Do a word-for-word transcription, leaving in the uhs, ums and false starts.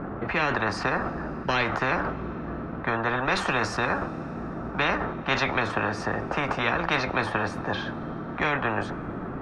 I P adresi, byte'ı, gönderilme süresi ve gecikme süresi. T T L gecikme süresidir. Gördüğünüz